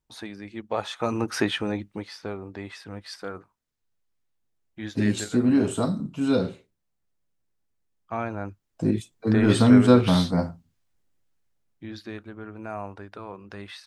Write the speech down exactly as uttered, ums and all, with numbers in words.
on sekizdeki başkanlık seçimine gitmek isterdim. Değiştirmek isterdim. yüzde ellilerin. Değiştirebiliyorsan güzel. Aynen. Değiştirebiliyorsan güzel Değiştirebiliriz. kanka. yüzde elli bölümü ne aldıydı onu değiştir.